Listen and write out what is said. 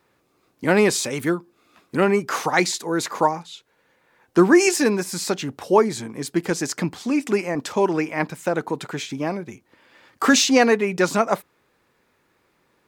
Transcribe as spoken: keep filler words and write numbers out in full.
You don't need a savior. You don't need Christ or his cross. The reason this is such a poison is because it's completely and totally antithetical to Christianity. Christianity does not